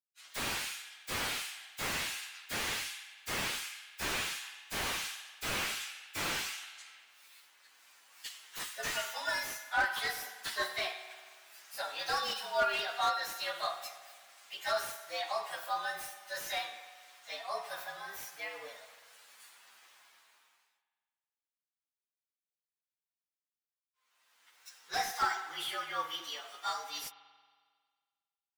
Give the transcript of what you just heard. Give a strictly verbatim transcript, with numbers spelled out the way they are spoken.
The components are just the thing, so you don't need to worry about the steerboat, because they all performance the same. They all performance very well. Last time we showed you a video about this